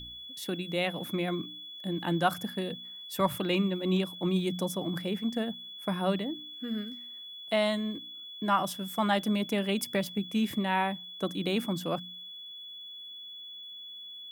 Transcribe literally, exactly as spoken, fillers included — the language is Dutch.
solidaire of meer een aandachtige, zorgverlenende manier om je je tot de omgeving te verhouden. Mm-hmm. En nou, als we vanuit een meer theoretisch perspectief naar dat idee van zorg